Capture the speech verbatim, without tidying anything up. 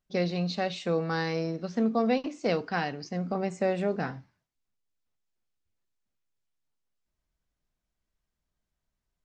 que a gente achou, mas você me convenceu, cara. Você me convenceu a jogar.